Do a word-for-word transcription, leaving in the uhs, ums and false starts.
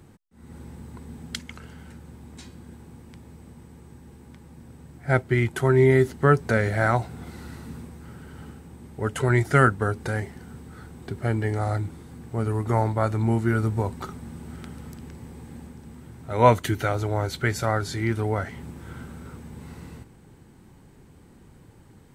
Happy twenty-eighth birthday, Hal. Or twenty-third birthday, depending on whether we're going by the movie or the book. I love two thousand one: A Space Odyssey either way.